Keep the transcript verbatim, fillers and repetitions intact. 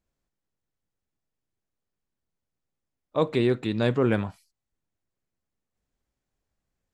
Ok, ok, no hay problema.